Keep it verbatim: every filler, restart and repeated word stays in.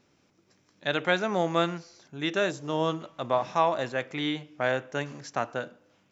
at the present moment little is known about how exactly rioting started